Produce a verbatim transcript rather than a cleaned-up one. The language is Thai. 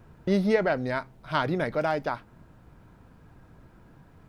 เหี้ยแบบเนี้ยหาที่ไหนก็ได้จ้ะ